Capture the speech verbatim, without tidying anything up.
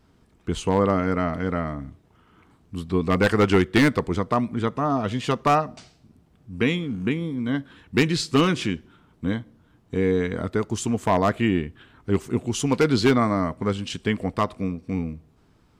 O pessoal era, era, era do, da década de oitenta, pô, já tá, já tá, a gente já está bem, bem, né, bem distante, né? É, até eu costumo falar que, eu, eu costumo até dizer, na, na, quando a gente tem contato com, com,